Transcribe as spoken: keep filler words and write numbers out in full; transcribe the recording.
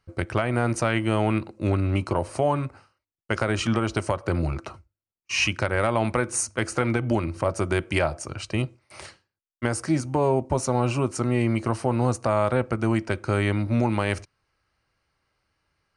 pe Kleinanzeiger un, un microfon pe care și-l dorește foarte mult și care era la un preț extrem de bun față de piață, știi? Mi-a scris, bă, poți să mă ajut să-mi iei microfonul ăsta repede, uite că e mult mai ieftin